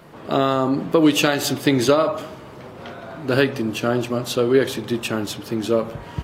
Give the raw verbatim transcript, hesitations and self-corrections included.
Um, but we changed some things up. The heat didn't change much, so we actually did change some things up.